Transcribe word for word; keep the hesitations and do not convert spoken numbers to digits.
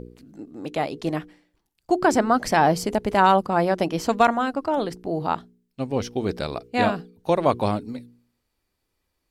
mikä ikinä. Kuka sen maksaa, jos sitä pitää alkaa jotenkin? Se on varmaan aika kallista puuhaa. No vois kuvitella. Ja, ja korvaakohan,